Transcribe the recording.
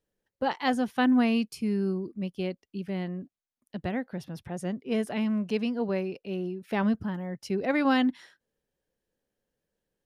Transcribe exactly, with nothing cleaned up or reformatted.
But as a fun way to make it even a better Christmas present is I am giving away a family planner to everyone